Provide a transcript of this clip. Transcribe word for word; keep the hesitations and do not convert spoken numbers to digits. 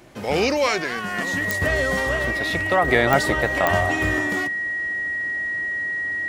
먹으러 와야 되겠네요. 진짜 식도락 여행 할 수 있겠다.